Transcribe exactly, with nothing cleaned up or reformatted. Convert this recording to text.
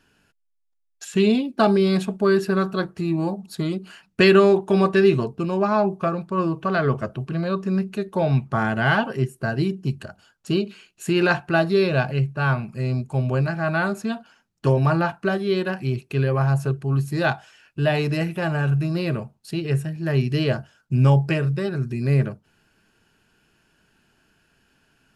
Sí, también eso puede ser atractivo, sí, pero como te digo, tú no vas a buscar un producto a la loca, tú primero tienes que comparar estadísticas, ¿sí? Si las playeras están em, con buenas ganancias, tomas las playeras y es que le vas a hacer publicidad. La idea es ganar dinero, ¿sí? Esa es la idea, no perder el dinero.